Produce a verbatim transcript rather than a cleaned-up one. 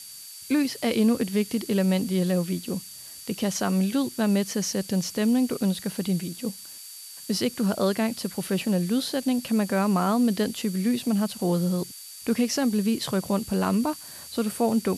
Lys er endnu et vigtigt element i at lave video. Det kan sammen lyd være med til at sætte den stemning, du ønsker for din video. Hvis ikke du har adgang til professionel lydsætning, kan man gøre meget med den type lys, man har til rådighed. Du kan eksempelvis rykke rundt på lamper, så du får en dum